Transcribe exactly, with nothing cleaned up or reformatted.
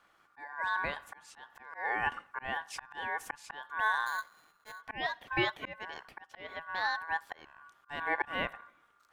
Break, break, break,